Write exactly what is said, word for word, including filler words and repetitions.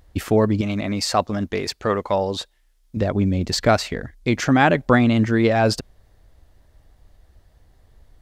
before beginning any supplement-based protocols that we may discuss here. A traumatic brain injury, as